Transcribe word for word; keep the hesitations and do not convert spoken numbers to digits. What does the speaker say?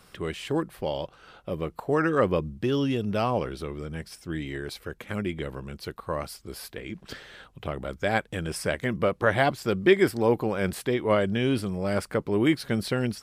to a shortfall of a quarter of a billion dollars over the next three years for county governments across the state. We'll talk about that in a second, but perhaps the biggest local and statewide news in the last couple of weeks concerns